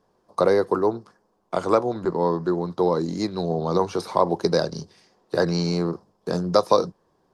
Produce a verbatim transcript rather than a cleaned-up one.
العبقرية كلهم أغلبهم بيبقوا بيبقوا انطوائيين وما لهمش أصحاب وكده يعني. يعني يعني ده ط-